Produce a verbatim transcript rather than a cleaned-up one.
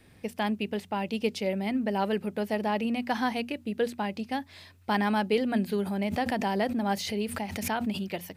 Pakistan peoples party के chairman Bilawal Bhutto Zardari ने कहा है कि पीपल्स पार्टी का पनामा बिल मंजूर होने तक अदालत नवाज शरीफ का एहतसाब नहीं कर सकती।